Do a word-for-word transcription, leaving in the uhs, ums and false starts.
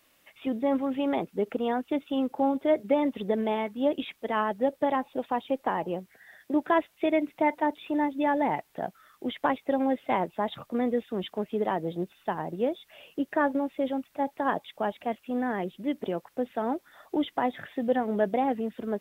se o desenvolvimento da criança se encontra dentro da média esperada para a sua faixa etária. No caso de serem detectados sinais de alerta, os pais terão acesso às recomendações consideradas necessárias e, caso não sejam detectados quaisquer sinais de preocupação, os pais receberão uma breve informação